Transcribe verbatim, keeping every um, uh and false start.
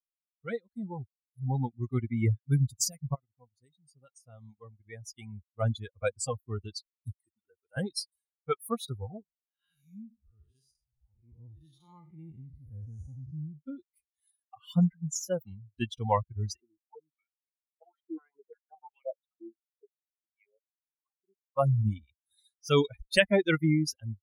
Right, okay, well, in a moment we're going to be moving to the second part of the conversation, so that's um, where I'm going to be asking Ranjit about the software that he couldn't live without. But first of all, book. one hundred seven digital marketers in one book, by me. So check out the reviews and